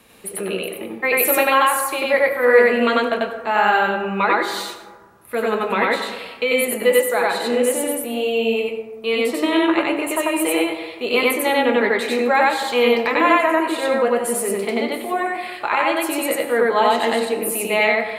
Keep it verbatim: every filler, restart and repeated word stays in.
is amazing. Right, so my last favorite for the month of uh, March, for the month of March, is this brush. And this is the Antonym, I think is how you say it. The Antonym number two brush. And I'm not exactly sure what this is intended for, but I like to use it for blush, as you can see there.